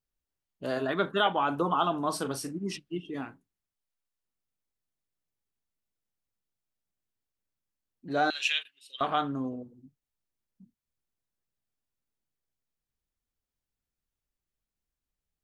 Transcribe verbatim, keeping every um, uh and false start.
آه، لعيبه بتلعب وعندهم علم مصر، بس دي مش الجيش يعني. لا انا شايف بصراحه انه